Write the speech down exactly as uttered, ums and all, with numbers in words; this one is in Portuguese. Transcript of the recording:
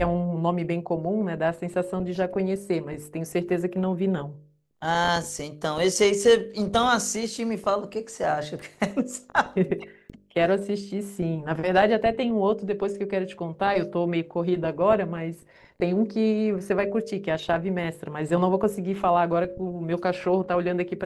é um nome bem comum, né? Dá a sensação de já conhecer, mas tenho certeza que não vi, não. Ah, sim. Então, esse aí você. Então assiste e me fala o que que você acha. Eu quero saber. Quero assistir, sim. Na verdade, até tem um outro depois que eu quero te contar. Eu tô meio corrida agora, mas tem um que você vai curtir, que é A Chave Mestra. Mas eu não vou conseguir falar agora que o meu cachorro tá olhando aqui